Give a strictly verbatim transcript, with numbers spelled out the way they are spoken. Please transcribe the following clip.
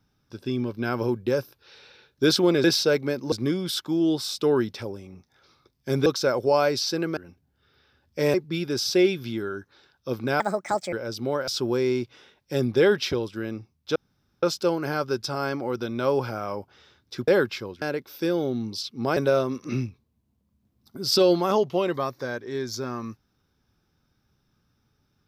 the theme of Navajo death. This one is this segment is new school storytelling, and looks at why cinema and be the savior of Navajo culture as more pass away, and their children just, just don't have the time or the know-how to their children. Films, my, and um, so my whole point about that is um.